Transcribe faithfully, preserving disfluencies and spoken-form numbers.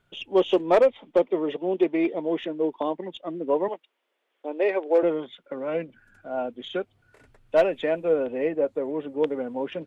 was submitted that there was going to be a motion of no confidence in the government, and they have worded it around uh, to suit that agenda today that there wasn't going to be a motion.